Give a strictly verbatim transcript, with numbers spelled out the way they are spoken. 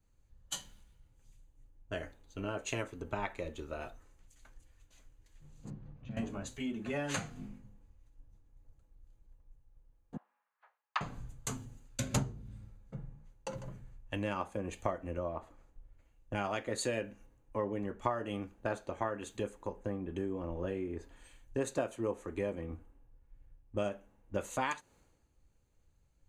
There. So now I've chamfered the back edge of that. Change my speed again. And now I'll finish parting it off. Now, like I said, or when you're parting, that's the hardest difficult thing to do on a lathe. This stuff's real forgiving, but the fast